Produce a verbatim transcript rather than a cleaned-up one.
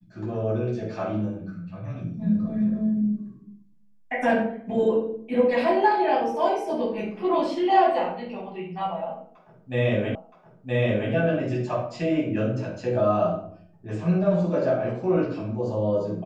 그거를 이제 가리는 그런 경향이 있는 것 같아요. 음, 약간 뭐 이렇게 한란이라고 써 있어도 백 퍼센트 신뢰하지 않는 경우도 있나 봐요. 네, 왜, 네, 왜냐하면 이제 잡채의 면 자체가 이제 상당수가 이제 알코올을 담궈서 이제